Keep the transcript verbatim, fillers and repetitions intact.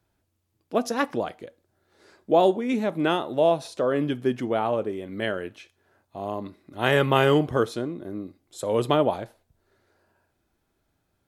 Let's act like it. While we have not lost our individuality in marriage, um, I am my own person, and so is my wife.